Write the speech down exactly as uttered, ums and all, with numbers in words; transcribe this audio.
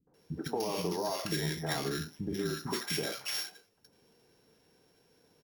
To pull out the rock they encountered, they heard footsteps.